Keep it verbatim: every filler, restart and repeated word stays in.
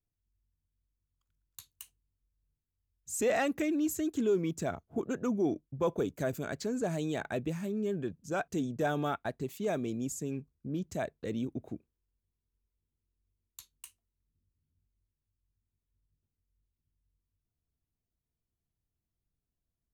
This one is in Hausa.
Sai an kai nisan kilomita huɗu ɗigo bakwai kafin a canza hanya a bi hanyar da za ta yi dama a tafiya mai nisan mita ɗari uku.